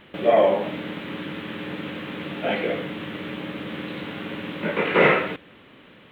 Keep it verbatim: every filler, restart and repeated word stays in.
So, thank you.